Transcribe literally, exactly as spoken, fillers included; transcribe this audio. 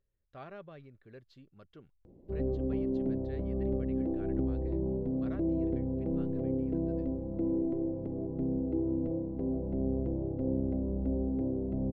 தாராபாயின் கிளர்ச்சி மற்றும் பிரெஞ்சு பயிற்சி பெற்ற எதிரிப் படைகள் காரணமாக மராத்தியர்கள் பின்வாங்க வேண்டியிருந்தது.